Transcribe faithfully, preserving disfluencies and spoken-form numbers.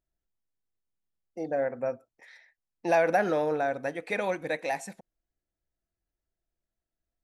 Y la verdad, la verdad no, la verdad yo quiero volver a clases